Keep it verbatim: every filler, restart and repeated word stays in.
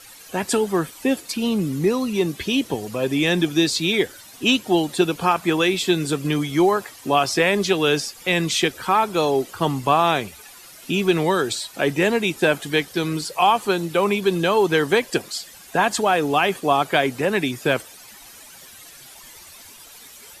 That's over fifteen million people by the end of this year, equal to the populations of New York, Los Angeles, and Chicago combined. Even worse, identity theft victims often don't even know they're victims. That's why LifeLock Identity Theft